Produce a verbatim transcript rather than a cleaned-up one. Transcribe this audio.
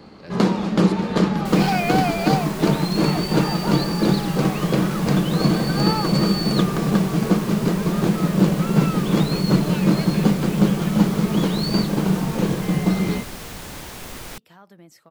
Ik haalde mijn school.